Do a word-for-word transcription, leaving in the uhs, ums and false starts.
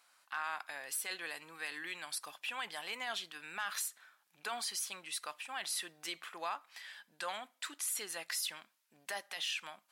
à euh, celle de la nouvelle lune en Scorpion, et bien l'énergie de Mars dans ce signe du Scorpion, elle se déploie dans toutes ses actions d'attachement